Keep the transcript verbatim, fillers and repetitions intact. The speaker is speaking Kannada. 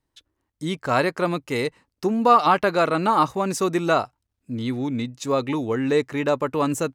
ಈ ಕಾರ್ಯಕ್ರಮಕ್ಕೆ ತುಂಬಾ ಆಟಗಾರ್ರನ್ನ ಆಹ್ವಾನಿಸೋದಿಲ್ಲ. ನೀವು ನಿಜ್ವಾಗ್ಲೂ ಒಳ್ಳೆ ಕ್ರೀಡಾಪಟು ಅನ್ಸತ್ತೆ!